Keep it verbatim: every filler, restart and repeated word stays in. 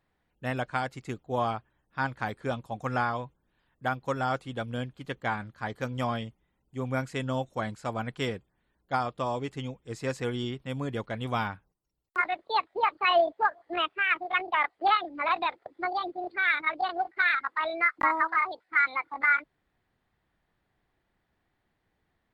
ในราคาที่ถูกกว่าห้านขายเครื่องของคนลาวดังคนลาวที่ดำเนินกิจการขายเครื่องย่อยอยู่เมืองเซโนแขวงสวรรณเขตกล่าวต่อวิทยุเอเชียเสรีในมื้อเดียวกันนี้ว่าถ้าเทียบเทียบใส่พวกแม่ค้าคือกันกับแย่งแล้วแบบมันแย่งสินค้าเฮาแย่งลูกค้าเข้าไปเนาะเขาก็เฮ็ดผ่านรัฐบาล